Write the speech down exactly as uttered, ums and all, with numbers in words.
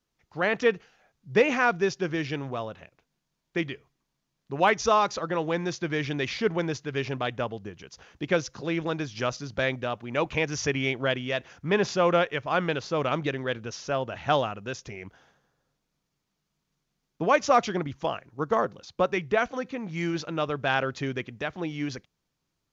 Granted, they have this division well at hand. They do. The White Sox are going to win this division. They should win this division by double digits because Cleveland is just as banged up. We know Kansas City ain't ready yet. Minnesota, if I'm Minnesota, I'm getting ready to sell the hell out of this team. The White Sox are going to be fine regardless, but they definitely can use another bat or two. They could definitely use a